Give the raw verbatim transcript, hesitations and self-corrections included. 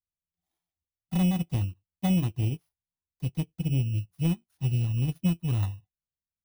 Remarquem, tanmateix, que aquest primer mitjà seria el més natural.